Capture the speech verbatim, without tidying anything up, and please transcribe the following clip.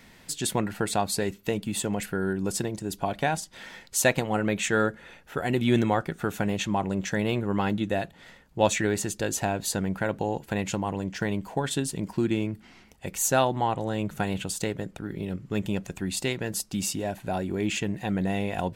Just wanted to first off say thank you so much for listening to this podcast. Second, want to make sure for any of you in the market for financial modeling training, remind you that Wall Street Oasis does have some incredible financial modeling training courses, including Excel modeling, financial statement through, you know, linking up the three statements, D C F, valuation, M and A, L